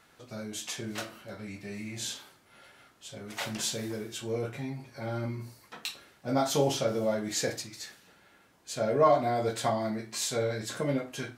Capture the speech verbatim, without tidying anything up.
those two L E Ds so we can see that it's working, um, and that's also the way we set it. So right now the time it's uh, it's coming up to